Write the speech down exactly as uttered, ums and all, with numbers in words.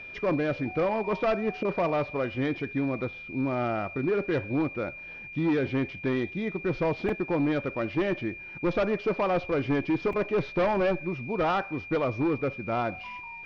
Começa então, eu gostaria que o senhor falasse para a gente aqui uma, das, uma primeira pergunta que a gente tem aqui, que o pessoal sempre comenta com a gente. Gostaria que o senhor falasse para a gente sobre a questão, né, dos buracos pelas ruas da cidade.